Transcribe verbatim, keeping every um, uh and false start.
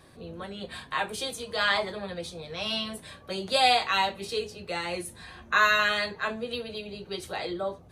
me money. I appreciate you guys. I don't want to mention your names, but yeah, I appreciate you guys, and I'm really really really grateful. I love